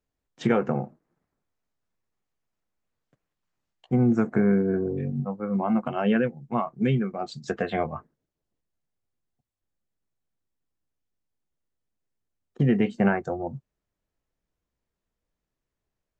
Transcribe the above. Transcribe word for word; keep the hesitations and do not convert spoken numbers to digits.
違うと思う。金属の部分もあんのかな。いや、でも、まあ、メインの部分は絶対違うわ。木でできてないと思う。